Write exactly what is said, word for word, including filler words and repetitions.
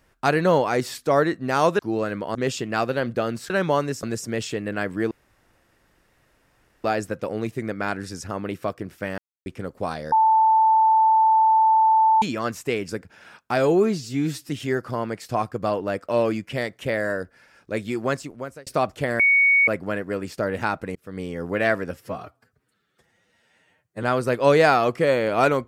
I don't know. I started now that school and I'm on mission. Now that I'm done, so I'm on this on this mission, and I realized that the only thing that matters is how many fucking fans we can acquire on stage. Like, I always used to hear comics talk about like, oh, you can't care. Like you once you once I stopped caring, like when it really started happening for me or whatever the fuck. And I was like, oh yeah, okay, I don't